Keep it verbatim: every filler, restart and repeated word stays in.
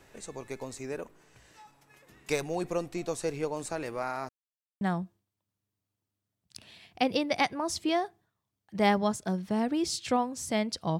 Eso porque considero que muy prontito Sergio González va. Now, and in the atmosphere, there was a very strong sense of